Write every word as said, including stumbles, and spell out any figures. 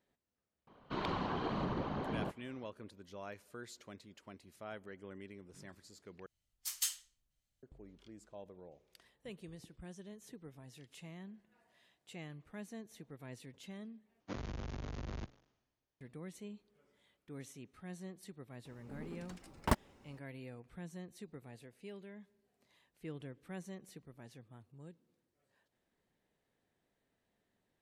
Good afternoon. Welcome to the July first, twenty twenty-five regular meeting of the San Francisco Board. Will you please call the roll? Thank you, Mister President. Supervisor Chan. Chan present. Supervisor Chen. Dorsey. Dorsey present. Supervisor Engardio. Engardio present. Supervisor Fielder. Fielder present. Supervisor Mahmoud.